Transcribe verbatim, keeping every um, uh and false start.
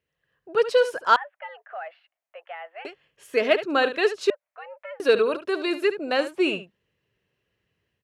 بہٕ چھُس ازکل خۄش تکیاز صحت مرکز چھ کنہ تہ ضرورتہٕ وِزِ نزدیک۔